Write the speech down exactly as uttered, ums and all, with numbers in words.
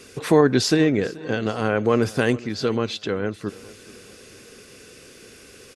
look forward to seeing it. And I want to thank you so much, Joanne, for